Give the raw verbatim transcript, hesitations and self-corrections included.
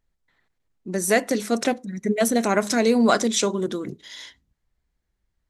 بالذات الفترة بتاعت الناس اللي اتعرفت عليهم وقت الشغل دول.